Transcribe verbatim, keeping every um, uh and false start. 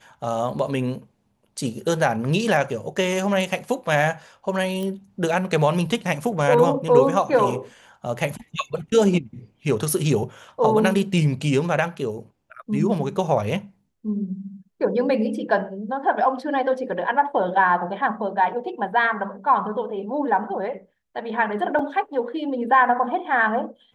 Ờ, bọn mình chỉ đơn giản nghĩ là kiểu ok, hôm nay hạnh phúc mà, hôm nay được ăn cái món mình thích, hạnh phúc mà, đúng không? ừ Nhưng đối với ừ họ thì kiểu ờ, cái hạnh phúc họ vẫn chưa hiểu, hiểu thực sự hiểu. Họ vẫn đang ừ, đi tìm kiếm và đang kiểu ừ. víu vào một cái câu hỏi ấy. Ừ. Kiểu như mình ý chỉ cần nói thật với ông, trưa nay tôi chỉ cần được ăn bát phở gà của cái hàng phở gà yêu thích mà ra mà nó vẫn còn, thôi tôi thấy vui lắm rồi ấy. Tại vì hàng đấy rất là đông khách, nhiều khi mình ra nó còn hết hàng ấy.